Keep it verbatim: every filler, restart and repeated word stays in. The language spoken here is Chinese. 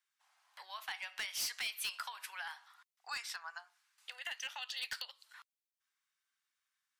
我反正被是被紧扣住了。为什么呢？因为他只好这一口。